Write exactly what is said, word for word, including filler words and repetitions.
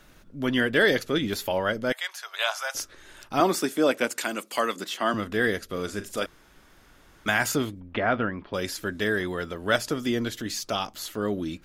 when you're at Dairy Expo, you just fall right back into it. Yeah. That's, I honestly feel like that's kind of part of the charm of Dairy Expo is it's like a massive gathering place for dairy where the rest of the industry stops for a week.